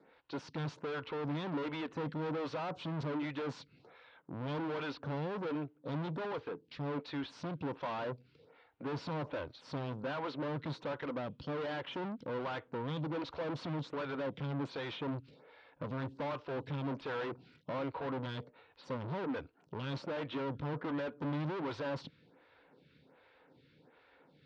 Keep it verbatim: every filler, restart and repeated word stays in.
discussed there toward the end. Maybe you take away those options and you just run what is called and, and you go with it, trying to simplify this offense. So that was Marcus talking about play action or lack thereof against Clemson, which led to that conversation, a very thoughtful commentary on quarterback Sam Hartman. Last night, Jared Parker met the media, was asked